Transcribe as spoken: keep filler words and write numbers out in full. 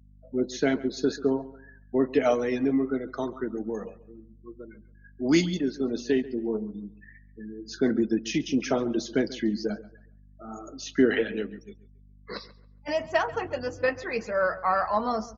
with San Francisco, work to L A, and then we're going to conquer the world. We're going to, weed is going to save the world, and, and it's going to be the Cheech and Chong dispensaries that uh, spearhead everything. And it sounds like the dispensaries are, are almost